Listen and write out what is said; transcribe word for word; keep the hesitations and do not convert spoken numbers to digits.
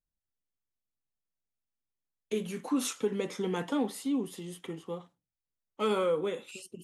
Et du coup, je peux le mettre le matin aussi ou c'est juste que le soir? Euh, ouais, juste que le